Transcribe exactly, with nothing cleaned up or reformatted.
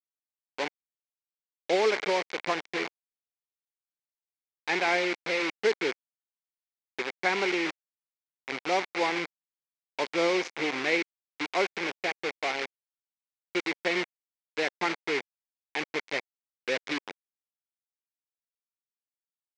from all across the country, and I pay tribute to the families and loved ones of those who made the ultimate sacrifice to defend their country and protect their people.